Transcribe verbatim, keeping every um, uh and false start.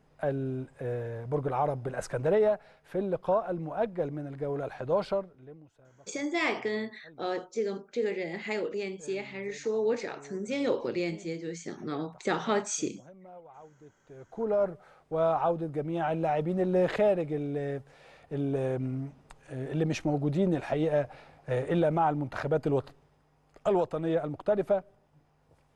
برج العرب بالاسكندريه في اللقاء المؤجل من الجوله الحادية عشرة لمسابقه. 现在跟呃这个这个人还有链接，还是说我只要曾经有过链接就行呢？我比较好奇。وعوده كولر وعوده جميع اللاعبين اللي خارج اللي, اللي مش موجودين الحقيقه الا مع المنتخبات الوطنيه المختلفه.